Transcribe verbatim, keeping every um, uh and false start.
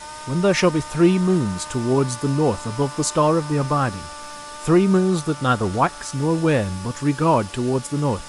when there shall be three moons towards the north above the star of the Abiding, three moons that neither wax nor wane, but regard towards the north.